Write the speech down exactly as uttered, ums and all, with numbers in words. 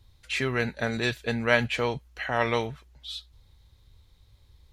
children and live in Rancho Palos.